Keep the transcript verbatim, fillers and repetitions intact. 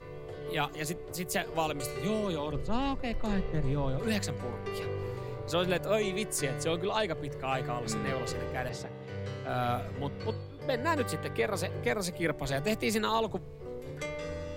Ja, ja sit, sit se valmistaa, joo joo, odotetaan, okei, okay, kahdet eri, joo joo, yhdeksän purkkia. Se on silleen, että oi vitsi, että se on kyllä aika pitkä aika olla se neula siinä kädessä. Öö, mut, mut mennään nyt sitten, kerran se, kerran se kirpasee. Ja tehtiin siinä alku